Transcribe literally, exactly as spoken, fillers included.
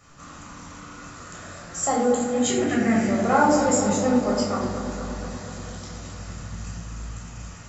салют включи фотографию в браузере смешным котиком